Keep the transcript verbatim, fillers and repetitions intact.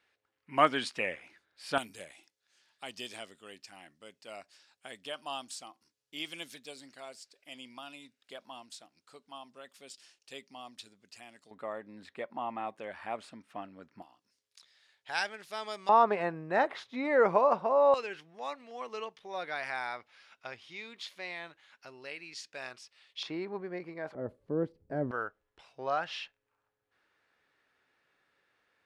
Mother's Day, Sunday. I did have a great time, but uh, I get mom something. Even if it doesn't cost any money, get mom something. Cook mom breakfast, take mom to the botanical gardens, get mom out there, have some fun with mom. Having fun with mommy. And next year, ho ho, there's one more little plug I have. A huge fan of Lady Spence. She will be making us our first ever plush